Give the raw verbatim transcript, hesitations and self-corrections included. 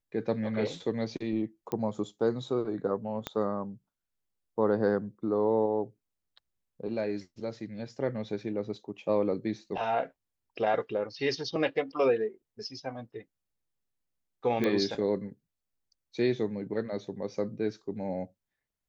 que también Ok. es- son así como suspenso, digamos, am, por ejemplo, La Isla Siniestra, no sé si la has escuchado, la has visto. Ah, claro, claro. Sí, ese es un ejemplo de precisamente cómo me Sí, gustan. son, sí, son muy buenas, son bastantes como